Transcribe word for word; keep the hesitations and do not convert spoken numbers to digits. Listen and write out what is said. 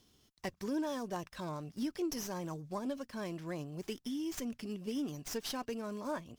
At Blue Nile dot com, you can design a one-of-a-kind ring with the ease and convenience of shopping online.